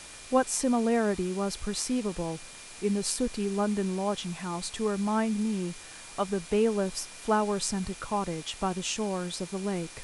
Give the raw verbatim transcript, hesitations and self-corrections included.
What similarity was perceivable in the sooty London lodging-house to remind me of the bailiff's flower-scented cottage by the shores of the lake?